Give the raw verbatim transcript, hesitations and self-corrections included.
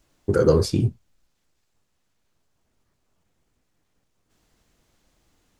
的东西。